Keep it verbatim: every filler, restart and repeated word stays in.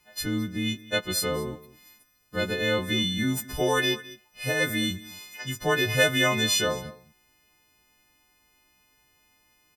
to the episode. Brother L V, you've poured it heavy. You've poured it heavy on this show.